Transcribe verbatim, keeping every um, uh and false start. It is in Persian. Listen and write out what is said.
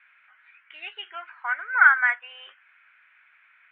که یکی گفت خانم محمدی